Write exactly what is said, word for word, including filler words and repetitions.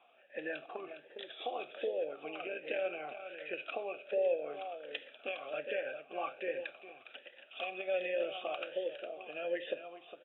and then pull, pull it forward. When you get it down there, just pull it forward. There, like that, locked in. Same thing on the other side. Pull it forward. And now we